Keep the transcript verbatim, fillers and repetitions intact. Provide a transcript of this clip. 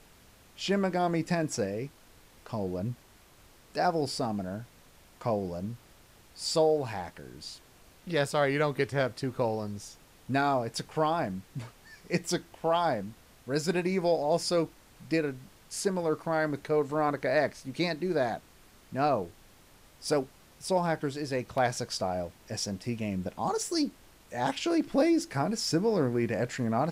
Shin Megami Tensei, colon, Devil Summoner, colon, Soul Hackers. Yeah, sorry, you don't get to have two colons. No, it's a crime. It's a crime. Resident Evil also did a similar crime with Code Veronica X. You can't do that. No. So, Soul Hackers is a classic-style S M T game that honestly actually plays kind of similarly to Etrian Odyssey.